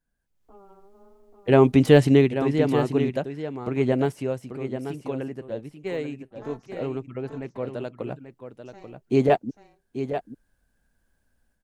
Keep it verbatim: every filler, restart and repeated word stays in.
Era un pincher así negrito y se llamaba Colita, porque ya nació así, porque ya nació cola literal. Viste que hay tipo, algunos perros que se le corta la cola. Y ella, y ella